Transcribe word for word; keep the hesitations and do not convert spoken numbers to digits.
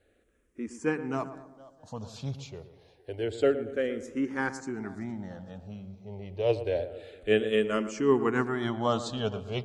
He's setting up for the future. And there's certain things he has to intervene in, and he and he does that. And, and I'm sure whatever it was here, the victory